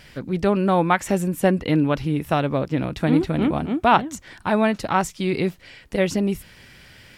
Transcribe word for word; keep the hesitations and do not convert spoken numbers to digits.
We don't know. Max hasn't sent in what he thought about, you know, twenty twenty-one. Mm-hmm, mm-hmm, but yeah. I wanted to ask you if there's any